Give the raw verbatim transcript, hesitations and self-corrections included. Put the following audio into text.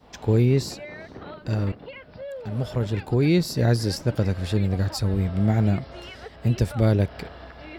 كويس، آه المخرج الكويس يعزز ثقتك في الشيء اللي قاعد تسويه. بمعنى انت في بالك